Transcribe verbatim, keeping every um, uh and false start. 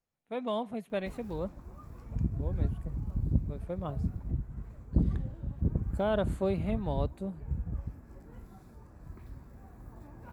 Foi bom, foi uma experiência boa. Boa mesmo. Cara. Foi, foi massa. Cara, foi remoto.